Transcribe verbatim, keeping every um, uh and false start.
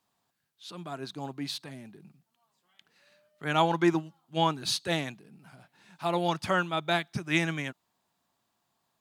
Somebody's going to be standing. Friend, I want to be the one that's standing. I don't want to turn my back to the enemy and